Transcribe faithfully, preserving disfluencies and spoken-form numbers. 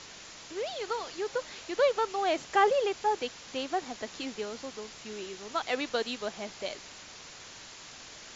Really, you know, you don't, you don't even know. Eh, Scarly later, they, they even have the kids. They also don't feel it. You know, not everybody will have that.